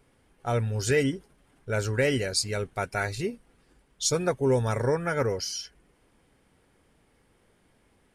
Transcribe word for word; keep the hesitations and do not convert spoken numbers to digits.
El musell, les orelles i el patagi són de color marró negrós.